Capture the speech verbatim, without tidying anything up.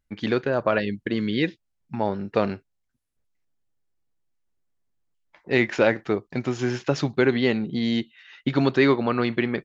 Un kilo te da para imprimir montón. Exacto. Entonces está súper bien. Y, y como te digo, como no imprime,